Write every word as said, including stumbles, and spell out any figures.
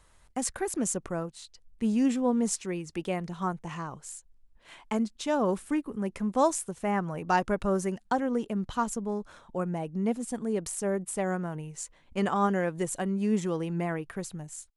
As Christmas approached, the usual mysteries began to haunt the house, and Joe frequently convulsed the family by proposing utterly impossible or magnificently absurd ceremonies in honor of this unusually merry Christmas.